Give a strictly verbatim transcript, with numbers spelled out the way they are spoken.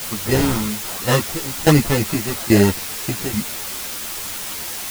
for June, uh, twenty twenty-two this year, he said,